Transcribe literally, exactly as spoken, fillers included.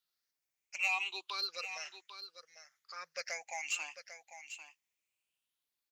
राम गोपाल वर्मा। गोपाल वर्मा। आप बताओ कौन सा है? बताओ कौन सा है?